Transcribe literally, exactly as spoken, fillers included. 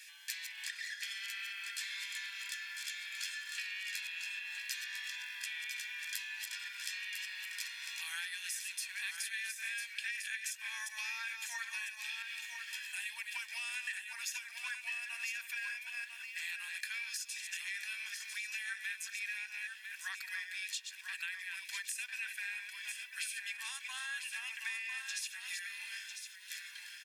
X R Y Portland, ninety-one point one and one oh seven point one on the F M, and on the coast, Nehalem, Wheeler, Manzanita, and Rockaway Beach at ninety-one point seven F M. We're streaming online and on demand just for you.